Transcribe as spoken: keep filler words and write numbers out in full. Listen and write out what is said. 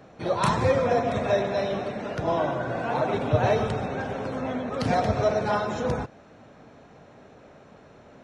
यो आफै एउटा गीतलाई चाहिँ म हार्दिक बधाई ज्ञापन गर्न चाहन्छु।